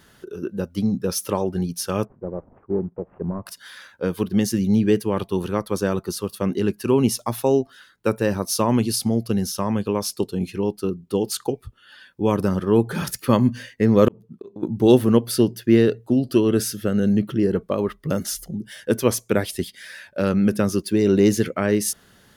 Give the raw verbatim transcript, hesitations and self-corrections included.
Dat ding, dat straalde niets uit. Dat was gewoon tof gemaakt. Uh, voor de mensen die niet weten waar het over gaat, was eigenlijk een soort van elektronisch afval dat hij had samengesmolten en samengelast tot een grote doodskop, waar dan rook uitkwam en waar bovenop zo twee koeltorens van een nucleaire powerplant stonden. Het was prachtig. Uh, met dan zo twee laser eyes.